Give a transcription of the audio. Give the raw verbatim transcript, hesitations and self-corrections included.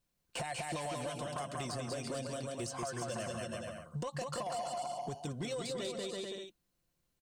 Cash flow on rental properties in Lakeland is harder than ever. Book a call with the real estate